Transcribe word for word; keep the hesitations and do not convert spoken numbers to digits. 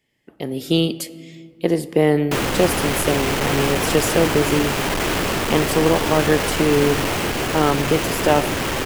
and the heat, it has been just insane. I mean, it's just so busy, and it's a little harder to um, get to stuff